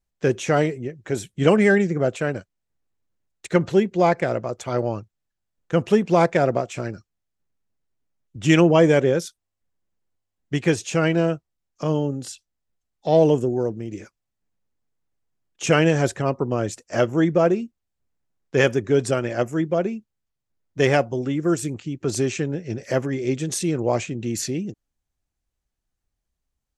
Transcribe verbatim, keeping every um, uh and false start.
that China, because you don't hear anything about China. Complete blackout about Taiwan. Complete blackout about China. Do you know why that is? Because China owns all of the world media. China has compromised everybody. They have the goods on everybody. They have believers in key position in every agency in Washington, D C